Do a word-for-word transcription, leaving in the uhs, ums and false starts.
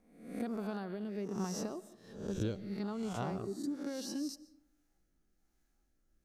remember when I renovated myself, but yeah. you can only try ah. with two persons.